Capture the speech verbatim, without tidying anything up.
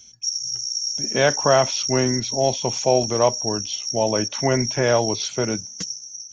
The aircraft's wings also folded upwards, while a twin tail was fitted.